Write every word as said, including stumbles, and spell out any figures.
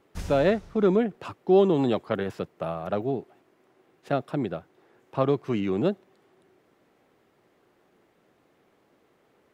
역사의 흐름을 바꾸어 놓는 역할을 했었다라고 생각합니다. 바로 그 이유는